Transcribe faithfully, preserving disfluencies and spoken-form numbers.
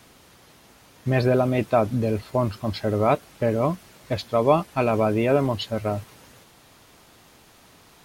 Més de la meitat del fons conservat, però, es troba a l'Abadia de Montserrat.